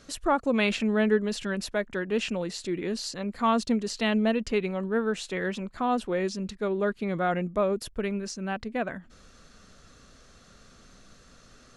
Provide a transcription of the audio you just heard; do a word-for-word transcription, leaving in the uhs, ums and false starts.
This proclamation rendered Mister Inspector additionally studious, and caused him to stand meditating on river stairs and causeways and to go lurking about in boats, putting this and that together.